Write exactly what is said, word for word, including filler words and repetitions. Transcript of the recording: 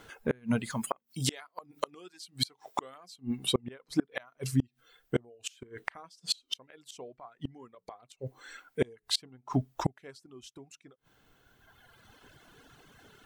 øh, når de kom frem. Ja, og, og noget af det, som vi så kunne gøre, som, som hjælper os lidt, er, at vi med vores øh, casters, som er lidt sårbare, Imoen og Barto, øh, simpelthen kunne, kunne kaste noget Stoneskin